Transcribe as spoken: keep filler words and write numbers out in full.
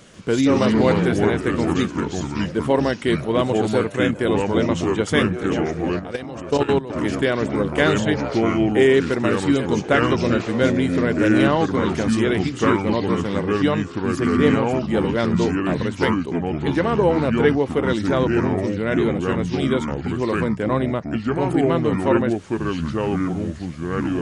pedir más muertes en este conflicto, de forma que podamos hacer frente a los problemas subyacentes. Haremos todo lo que esté a nuestro alcance. He permanecido en contacto con el primer ministro Netanyahu, con el canciller egipcio y con otros en la región, y seguiremos dialogando al respecto. El llamado a una tregua fue realizado por un funcionario de Naciones Unidas, dijo la fuente anónima, confirmando informes